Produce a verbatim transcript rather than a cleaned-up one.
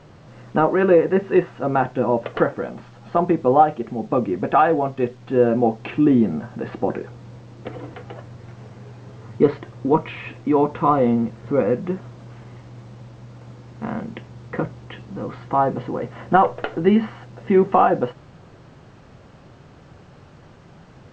Now really, this is a matter of preference. Some people like it more buggy, but I want it uh, more clean, this body. Just watch your tying thread and cut those fibers away. Now, these few fibers